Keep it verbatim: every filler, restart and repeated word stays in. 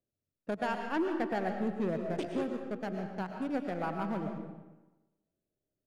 Tota, Annika täällä kysyy, että suositko tämmöistä, kirjoitellaan mahdollisesti